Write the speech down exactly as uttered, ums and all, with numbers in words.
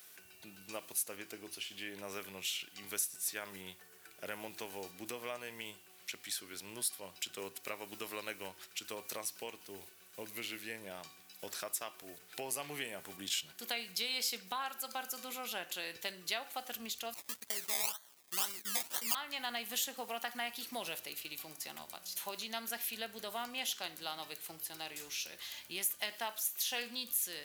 na podstawie tego, co się dzieje na zewnątrz, inwestycjami remontowo-budowlanymi. Przepisów jest mnóstwo, czy to od prawa budowlanego, czy to od transportu, od wyżywienia, od hacapu, po zamówienia publiczne. Tutaj dzieje się bardzo, bardzo dużo rzeczy. Ten dział kwatermistrzowski tutaj działa maksymalnie na najwyższych obrotach, na jakich może w tej chwili funkcjonować. Wchodzi nam za chwilę budowa mieszkań dla nowych funkcjonariuszy. Jest etap strzelnicy.